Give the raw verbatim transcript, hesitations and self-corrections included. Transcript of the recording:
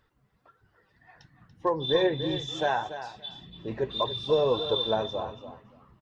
From where he sat, he could observe the plaza.